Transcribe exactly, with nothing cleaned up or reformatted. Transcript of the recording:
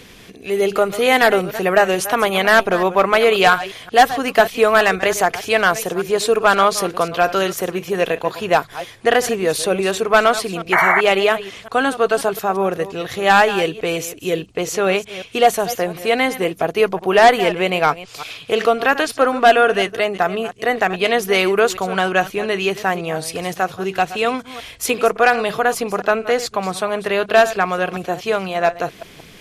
del Concello de Narón, celebrado esta mañana, aprobó por mayoría la adjudicación a la empresa Acciona Servicios Urbanos el contrato del servicio de recogida de residuos sólidos urbanos y limpieza diaria, con los votos a favor de T G A y el P S y el P S O E y las abstenciones del Partido Popular y el B N G. El contrato es por un valor de treinta millones de euros con una duración de diez años y en esta adjudicación se incorporan mejoras importantes como son, entre otras, la modernización y adaptación